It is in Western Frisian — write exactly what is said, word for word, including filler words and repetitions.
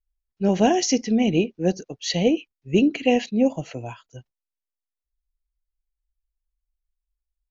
No woansdeitemiddei wurdt op see wynkrêft njoggen ferwachte.